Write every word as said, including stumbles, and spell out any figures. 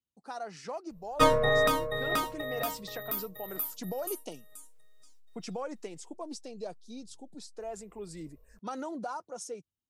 o cara jogue bola e mostre no campo que ele merece vestir a camisa do Palmeiras. Futebol ele tem. Futebol ele tem. Desculpa me estender aqui, desculpa o estresse, inclusive. Mas não dá pra aceitar